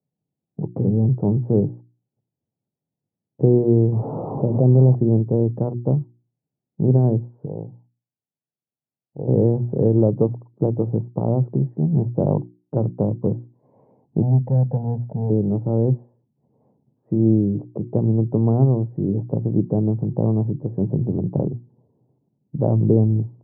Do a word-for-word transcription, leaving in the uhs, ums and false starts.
Ok, entonces, eh, dando la siguiente carta, mira, es, eh, es eh, las dos, las dos espadas, Cristian. Esta carta, pues, indica tal vez que no sabes si qué camino tomar o si estás evitando enfrentar una situación sentimental. También